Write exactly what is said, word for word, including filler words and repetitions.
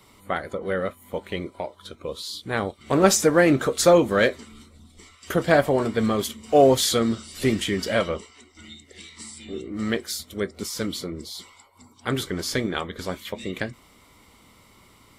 fact that we're a fucking octopus. Now, unless the rain cuts over it, prepare for one of the most awesome theme tunes ever. Mixed with The Simpsons. I'm just going to sing now because I fucking can.